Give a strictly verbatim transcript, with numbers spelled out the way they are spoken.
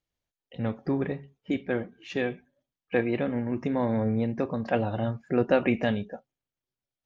En octubre, Hipper y Scheer previeron un último movimiento contra la gran flota británica.